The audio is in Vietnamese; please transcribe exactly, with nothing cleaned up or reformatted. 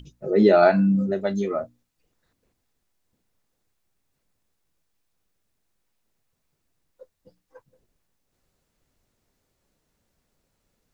Rồi bây giờ anh lên bao nhiêu rồi?